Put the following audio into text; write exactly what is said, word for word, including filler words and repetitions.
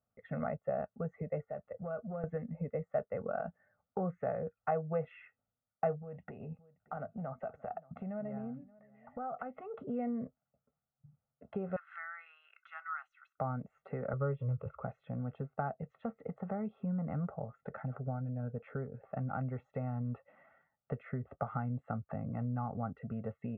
fiction writer was who they said they were, wasn't who they said they were. Also, I wish I would be un- not upset. Do you know what yeah. I mean? Well, I think Ian gave a very generous response to a version of this question, which is that it's just, it's a very human impulse to kind of want to know the truth and understand the truth behind something and not want to be deceived.